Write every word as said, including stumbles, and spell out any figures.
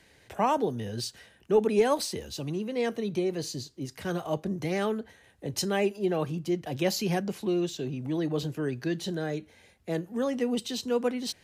Problem is, nobody else is. I mean, even Anthony Davis is, is kind of up and down. And tonight, you know, he did, I guess he had the flu, so he really wasn't very good tonight. And really, there was just nobody to